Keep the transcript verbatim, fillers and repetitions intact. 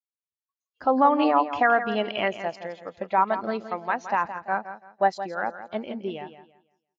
Colonial Caribbean ancestors were predominantly from West Africa, West Europe, and India.